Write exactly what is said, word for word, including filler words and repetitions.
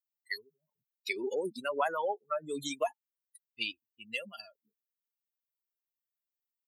kiểu kiểu ố chị nó quá lố, nó vô duyên quá. Thì thì nếu mà